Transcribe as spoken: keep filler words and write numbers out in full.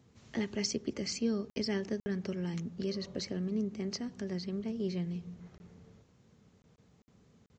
La precipitació és alta durant tot l'any i és especialment intensa al desembre i gener.